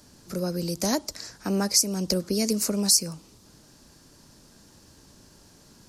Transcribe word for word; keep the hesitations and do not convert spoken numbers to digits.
Probabilitat amb màxima entropia d'informació.